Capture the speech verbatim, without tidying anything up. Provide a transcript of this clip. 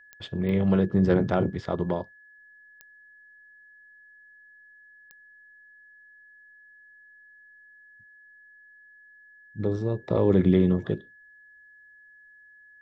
عشان ايه هما الاتنين زي ما انت عارف بيساعدوا بعض. بالظبط، او رجلين وكده.